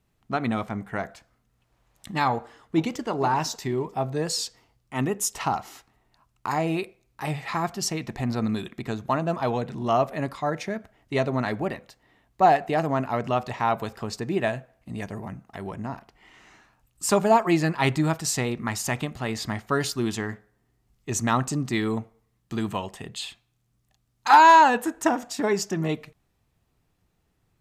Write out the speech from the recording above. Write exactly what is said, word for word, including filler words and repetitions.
Let me know if I'm correct. Now, we get to the last two of this, and it's tough. I I have to say it depends on the mood, because one of them I would love in a car trip, the other one I wouldn't. But the other one I would love to have with Costa Vida, and the other one I would not. So for that reason, I do have to say my second place, my first loser, is Mountain Dew Blue Voltage. Ah, it's a tough choice to make.